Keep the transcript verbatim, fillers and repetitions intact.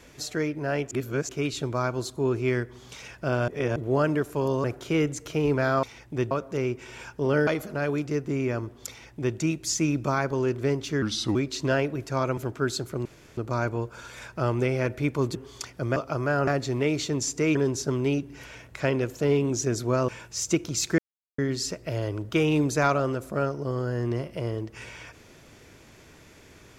Straight night Vacation Bible School here. Uh, wonderful. The kids came out. The, what they learned. My wife and I, we did the um, the deep sea Bible adventures. So each night we taught them from person from the Bible. Um, they had people do amount, amount of imagination, stating and some neat kind of things as well. Sticky scriptures and games out on the front lawn and